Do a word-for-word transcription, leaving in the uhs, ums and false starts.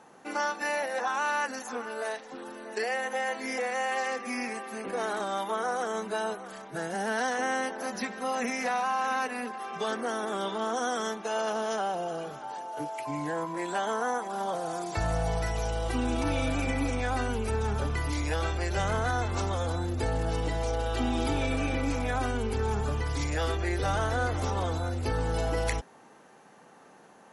हाल सुन ले, तेरे लिए गीत गावांगा, मैं तुझको ही यार बनावांगा, दुखियां मिलावांगा, दुखियां मिलावांगा, दुखियां मिलावांगा।